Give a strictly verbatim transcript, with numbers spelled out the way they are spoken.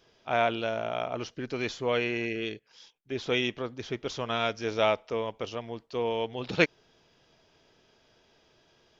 al- allo spirito dei suoi, dei suoi, pro- dei suoi personaggi, esatto, una persona molto, molto